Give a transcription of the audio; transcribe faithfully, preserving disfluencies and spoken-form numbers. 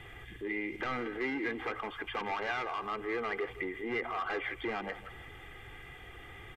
c'est d'enlever une circonscription à Montréal, en enlever une en Gaspésie et en rajouter en Estrie.